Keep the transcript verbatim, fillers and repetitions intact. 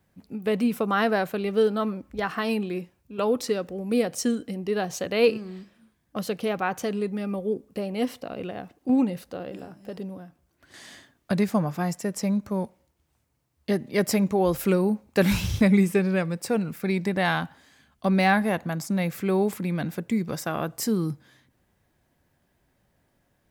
værdi for mig i hvert fald. Jeg ved, når jeg har egentlig lov til at bruge mere tid, end det, der er sat af, mm. og så kan jeg bare tage det lidt mere med ro dagen efter, eller ugen efter, eller ja, ja. hvad det nu er. Og det får mig faktisk til at tænke på, jeg, jeg tænkte på ordet flow, da du lige sagde det der med tunnel, fordi det der at mærke, at man sådan er i flow, fordi man fordyber sig, og tid